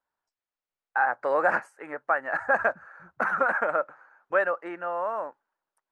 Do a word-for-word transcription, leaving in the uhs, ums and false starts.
a todo gas en España. Bueno, y no,